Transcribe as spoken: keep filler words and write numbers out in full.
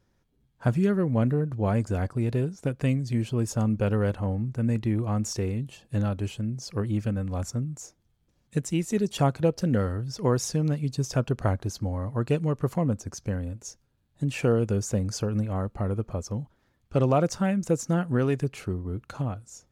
Have you ever wondered why exactly it is that things usually sound better at home than they do on stage, in auditions, or even in lessons? It's easy to chalk it up to nerves or assume that you just have to practice more or get more performance experience. And sure, those things certainly are part of the puzzle, but a lot of times that's not really the true root cause.